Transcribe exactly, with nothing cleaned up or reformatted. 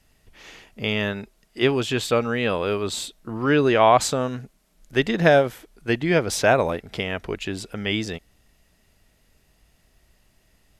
and it was just unreal. It was really awesome. They did have, they do have a satellite in camp, which is amazing.